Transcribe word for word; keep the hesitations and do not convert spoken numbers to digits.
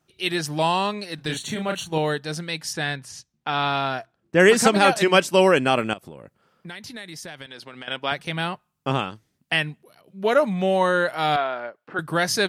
it is long. It, there's too much lore. It doesn't make sense. Uh, there is somehow too much lore and not enough lore. nineteen ninety-seven is when Men in Black came out. Uh-huh. And what a more uh, progressive